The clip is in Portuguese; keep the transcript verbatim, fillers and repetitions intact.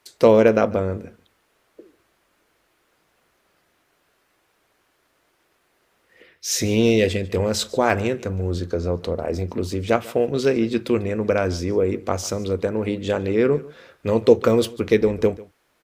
História da banda. Sim, a gente tem umas quarenta músicas autorais. Inclusive, já fomos aí de turnê no Brasil aí, passamos até no Rio de Janeiro. Não tocamos porque não tem um